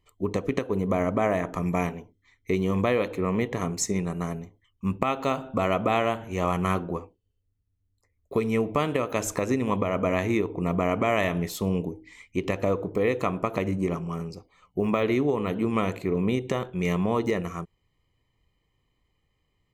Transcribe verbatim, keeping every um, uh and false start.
utapita kwenye barabara ya Pambani yenye umbali wa kilomita hamsini na nane mpaka barabara ya Wanagwa. Kwenye upande wa kaskazini mwa barabara hiyo kuna barabara ya Misungwi itakayokupeleka mpaka jiji la Mwanza. Umbali huo una jumla ya kilomita mia moja na hamsini.